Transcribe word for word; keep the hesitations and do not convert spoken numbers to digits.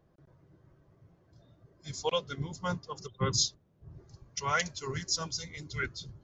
He followed the movement of the birds, trying to read something into it.